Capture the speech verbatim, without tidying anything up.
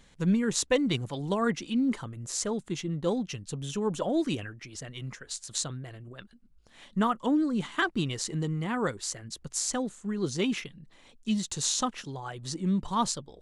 The mere spending of a large income in selfish indulgence absorbs all the energies and interests of some men and women. Not only happiness in the narrow sense, but self-realization is to such lives impossible.